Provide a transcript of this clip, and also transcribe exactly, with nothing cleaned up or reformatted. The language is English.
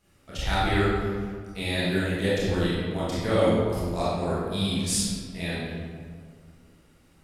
much happier, and you're going to get to where you want to go with a lot more ease and